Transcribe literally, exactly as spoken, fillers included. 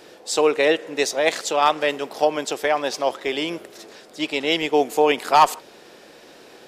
soll geltendes Recht zur Anwendung kommen, sofern es noch gelingt, die Genehmigung vor Inkrafttreten